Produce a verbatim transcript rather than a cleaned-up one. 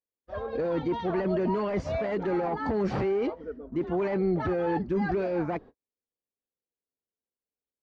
euh, des problèmes de non-respect de leur congé, des problèmes de double vacances.